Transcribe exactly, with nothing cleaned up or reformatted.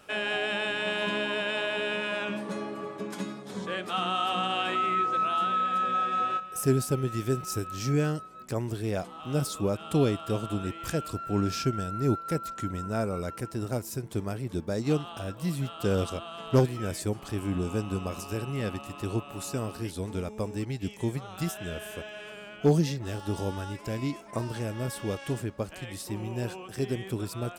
C'est le samedi vingt-sept juin qu'Andrea Nasuato a été ordonné prêtre pour le chemin néo-catéchuménal à la cathédrale Sainte-Marie de Bayonne à dix-huit heures. L'ordination prévue le vingt-deux mars dernier avait été repoussée en raison de la pandémie de covid dix-neuf. Originaire de Rome en Italie, Andrea Nasuato fait partie du séminaire Redemptorismati